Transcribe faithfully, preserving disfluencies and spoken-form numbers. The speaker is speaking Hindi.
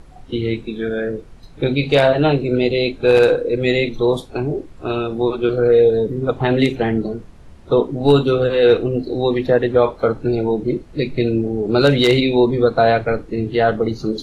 ये है कि जो है, क्योंकि क्या है ना कि मेरे एक मेरे एक दोस्त हैं, वो जो है मतलब फैमिली फ्रेंड हैं, तो वो जो है उन वो बेचारे जॉब करते हैं वो भी, लेकिन मतलब यही वो भी बताया करते हैं कि यार बड़ी समस्या